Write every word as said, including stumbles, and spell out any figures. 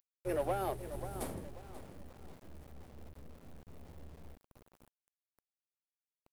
around.